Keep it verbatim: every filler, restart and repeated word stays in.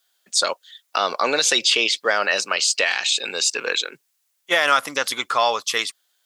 So um, I'm going to say Chase Brown as my stash in this division. Yeah, no, I think that's a good call with Chase